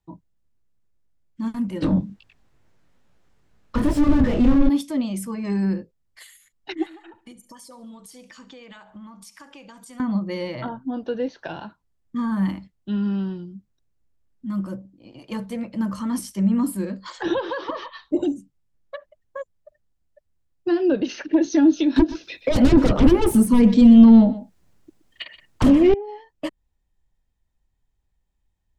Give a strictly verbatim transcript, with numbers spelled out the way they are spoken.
なんていうの、私もなんかいろんな人にそういうディスカッションを持ちかけら、持ちかけがちなのあ、で、本当ですか？はい。うん。なんか、やってみ、なんか話してみます？何のディスカッションしますか？え、なんかあります最近の？えー